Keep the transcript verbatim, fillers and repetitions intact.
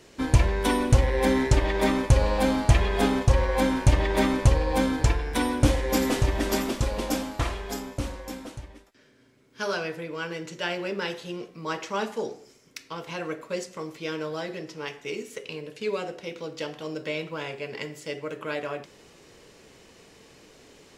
Hello everyone, and today we're making my trifle. I've had a request from Fiona Logan to make this, and a few other people have jumped on the bandwagon and said what a great idea.